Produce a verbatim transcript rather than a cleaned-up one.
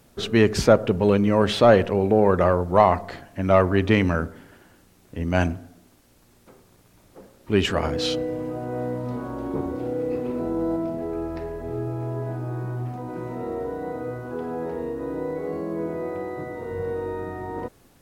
be acceptable in your sight, O Lord, our rock and our Redeemer. Amen. Please rise.